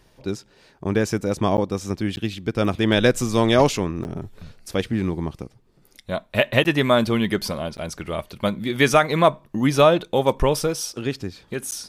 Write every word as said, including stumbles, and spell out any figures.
ist. Und der ist jetzt erstmal out. Das ist natürlich richtig bitter, nachdem er letzte Saison ja auch schon äh, zwei Spiele nur gemacht hat. Ja, H- hättet ihr mal Antonio Gibson eins eins gedraftet? Man, wir, wir sagen immer Result over Process. Richtig. Jetzt